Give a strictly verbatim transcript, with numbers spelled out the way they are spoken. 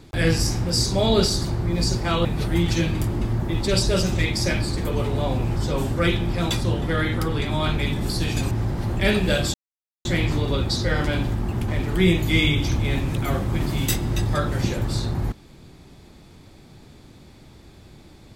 As the smallest municipality in the region, it just doesn't make sense to go it alone. So Brighton Council very early on made the decision to end that strange little experiment and to re-engage in our Quinte partnerships.